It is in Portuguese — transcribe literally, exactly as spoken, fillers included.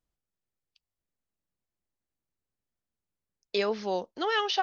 Eu vou. Não é um